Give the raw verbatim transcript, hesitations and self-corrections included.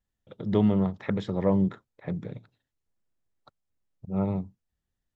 دومينو، تحب شطرنج، تحب؟ اه.